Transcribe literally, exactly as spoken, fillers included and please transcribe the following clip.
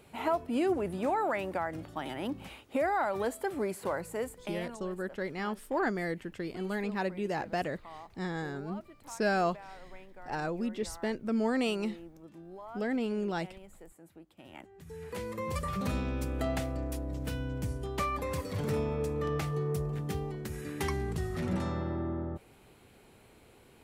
help you with your rain garden planning. Here are a list of resources. Here at Silver Birch right now for a marriage retreat and learning how to do that better. Um, so uh, we just spent the morning learning like any assistance we can.